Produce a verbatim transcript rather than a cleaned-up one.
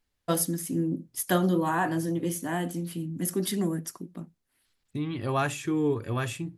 próximo, assim, estando lá nas universidades, enfim. Mas continua, desculpa. Sim, eu acho, eu acho